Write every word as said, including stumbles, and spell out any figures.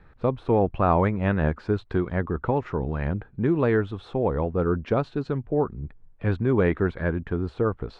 Subsoil plowing annexes to agricultural land new layers of soil that are just as important as new acres added to the surface.